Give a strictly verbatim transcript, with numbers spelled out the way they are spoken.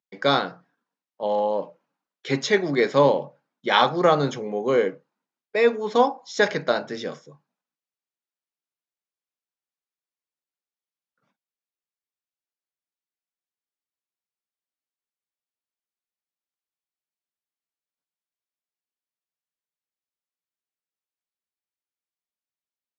그러니까 어, 개최국에서 야구라는 종목을 빼고서 시작했다는 뜻이었어.